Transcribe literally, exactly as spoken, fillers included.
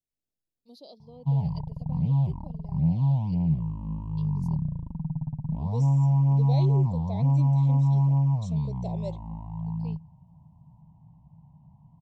ما شاء الله، ده ده تبع عيلتك والّا آآ إيه بالضبط؟ بُص، دبي كنت عندي امتحان فيها عشان كنت American. أوكي.